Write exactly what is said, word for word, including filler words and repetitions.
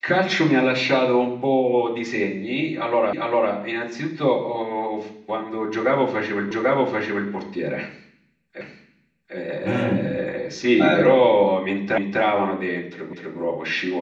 Calcio mi ha lasciato un po' di segni. Allora, allora, innanzitutto, oh, quando giocavo facevo il, giocavo facevo il portiere. Mm, Eh, sì, bello. però mi entra- mi entravano dentro, proprio